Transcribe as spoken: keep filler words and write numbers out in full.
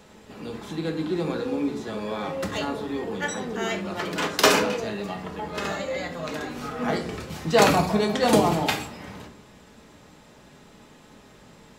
薬ができるまでもみちゃんは酸素療法に入ってもらいます。はい、じゃあまあくれぐれもあの。